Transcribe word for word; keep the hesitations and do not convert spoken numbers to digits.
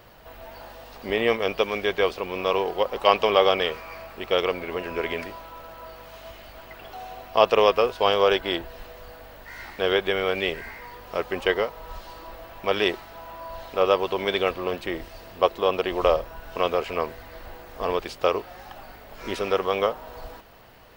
Minimum ఎంతమంది అయితే అవసరం ఉన్నారో ఏకాంతం లాగానే ఈ కార్యక్రమం నిర్వహించడం జరిగింది. ఆ తర్వాత స్వామివారికి నైవేద్యం ఇవన్నీ అర్పించాక మళ్ళీ దాదాపు తొమ్మిది గంటల నుంచి భక్తులు అందరికీ కూడా పునఃదర్శనం అనుమతిస్తారు. ఈ సందర్భంగా